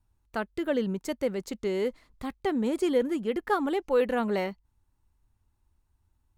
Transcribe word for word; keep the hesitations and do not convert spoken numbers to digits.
தட்டுகளில் மிச்சத்தை வெச்சுட்டு, தட்ட மேஜையிலிருந்து எடுக்காமலே போய்டறாங்களே...